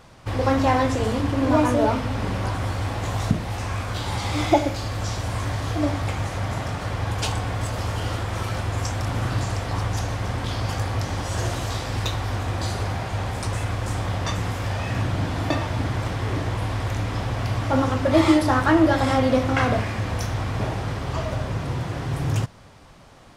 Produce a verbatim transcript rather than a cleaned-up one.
Bukan challenge ini, cuma ya, makan doang. Kalau makan pedas diusahakan nggak kena lidah tengah dah.